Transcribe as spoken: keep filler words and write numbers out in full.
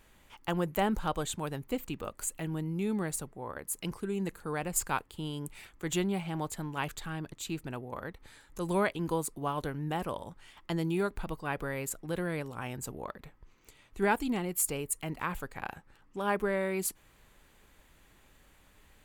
and would then publish more than fifty books and win numerous awards, including the Coretta Scott King Virginia Hamilton Lifetime Achievement Award, the Laura Ingalls Wilder Medal, and the New York Public Library's Literary Lions Award. Throughout the United States and Africa, libraries